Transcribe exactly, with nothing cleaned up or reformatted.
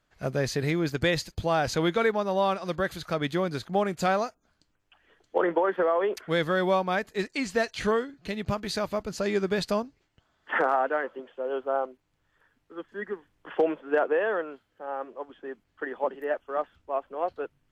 Uh, they said he was the best player. So we've got him on the line on the Breakfast Club. He joins us. Good morning, Taylor. Morning, boys. How are we? We're very well, mate. Is, is that true? Can you pump yourself up and say you're the best on? Uh, I don't think so. There's um, there's a few good performances out there, and um, obviously a pretty hot hit out for us last night. But